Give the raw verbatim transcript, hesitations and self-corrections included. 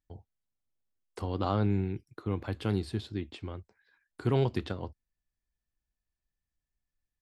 어, 더 나은 그런 발전이 있을 수도 있지만 그런 것도 있잖아. 어,